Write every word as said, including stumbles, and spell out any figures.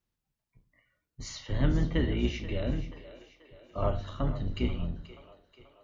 Msefhament ad iyi-ceyyɛent ɣer texxamt n Kahina.